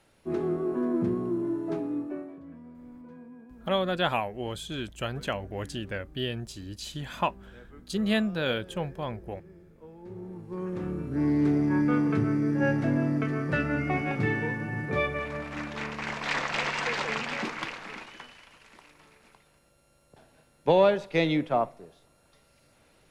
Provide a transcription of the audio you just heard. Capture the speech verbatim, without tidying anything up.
Hello， 大家好，我是转角国际的编辑七号。今天的重磅广Boys, can you top this?